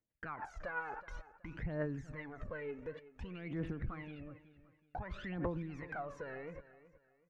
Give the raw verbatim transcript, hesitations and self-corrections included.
got stopped because they were playing, the teenagers were playing questionable music, I'll say.